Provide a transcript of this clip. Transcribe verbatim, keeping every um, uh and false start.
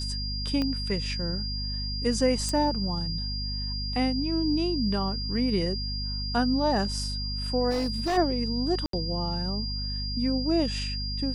Life's Kingfisher is a sad one, and you need not read it unless, for a very little while, you wish to